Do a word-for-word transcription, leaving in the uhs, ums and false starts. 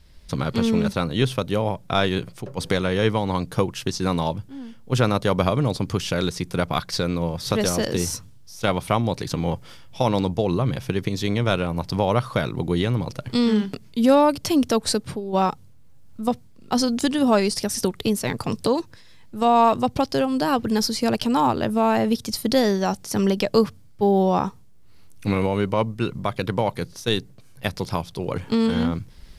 som är personliga mm. tränare. Just för att jag är ju fotbollsspelare, jag är van att ha en coach vid sidan av mm. och känner att jag behöver någon som pushar eller sitter där på axeln och så att Precis. jag alltid strävar framåt liksom, och har någon att bolla med. För det finns ju ingen värre än att vara själv och gå igenom allt det här. Mm. Jag tänkte också på vad, alltså, för du har ju ett ganska stort Instagram-konto. Vad, vad pratar du om där på dina sociala kanaler? Vad är viktigt för dig att liksom, lägga upp och... Men om vi bara backar tillbaka, säg ett och ett halvt år. Mm. Eh,